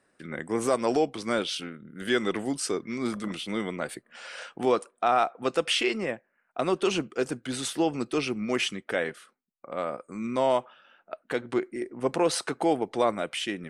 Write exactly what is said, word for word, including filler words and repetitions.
глаза на лоб, знаешь, вены рвутся, ну, думаешь, ну его нафиг. Вот, а вот общение, оно тоже, это, безусловно, тоже мощный кайф, но как бы вопрос, какого плана общения?